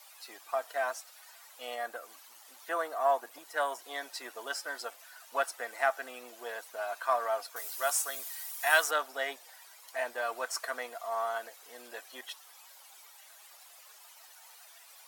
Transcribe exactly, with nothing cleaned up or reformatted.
to podcast and filling all the details into the listeners of what's been happening with uh, Colorado Springs Wrestling as of late, and uh, what's coming on in the future.